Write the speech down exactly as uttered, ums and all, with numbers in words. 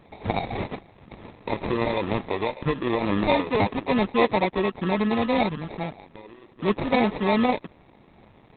あちらがもっとだ、ちょっとだめな。最初は過去の教科だけで決まるものではありません。もちろんそれも